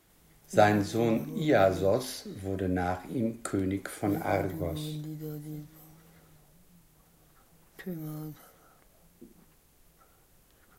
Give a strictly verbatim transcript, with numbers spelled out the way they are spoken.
Sein Sohn Iasos wurde nach ihm König von Argos.